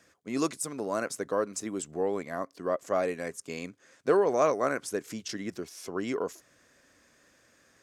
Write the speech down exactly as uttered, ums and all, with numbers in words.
When you look at some of the lineups that Garden City was rolling out throughout Friday night's game, there were a lot of lineups that featured either three or four